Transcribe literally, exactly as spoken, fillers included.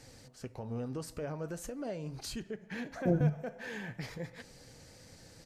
Você come o endosperma da semente.